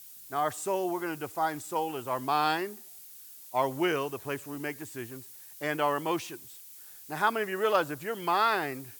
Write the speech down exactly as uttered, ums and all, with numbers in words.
Now our soul, we're going to define soul as our mind, our will, the place where we make decisions, and our emotions. Now how many of you realize if your mind